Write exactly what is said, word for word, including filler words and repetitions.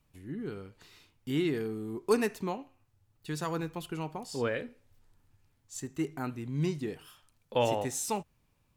vu. Euh, et euh, honnêtement, tu veux savoir honnêtement ce que j'en pense ? Ouais. C'était un des meilleurs. Oh. C'était cent